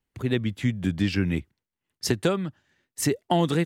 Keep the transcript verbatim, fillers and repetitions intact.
pris l'habitude de déjeuner. Cet homme, c'est André